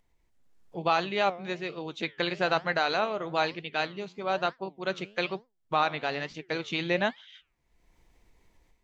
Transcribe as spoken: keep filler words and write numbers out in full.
उबाल लिया आपने, जैसे वो चिक्कल के साथ आपने डाला और उबाल के निकाल लिया, उसके बाद आपको पूरा चिक्कल को बाहर निकाल लेना, चिक्कल को छील लेना।